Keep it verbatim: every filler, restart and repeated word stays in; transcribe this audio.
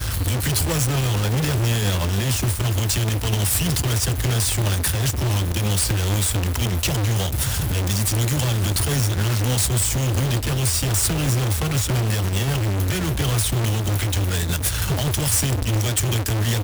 Depuis trois heures, la nuit dernière, les chauffeurs routiers indépendants filtrent la circulation à la crèche pour dénoncer la hausse du prix du carburant. La visite inaugurale de treize logements sociaux rue des Carrossières Cerisay en fin de semaine dernière, une belle opération de reconquête urbaine. En Toircé, une voiture établie à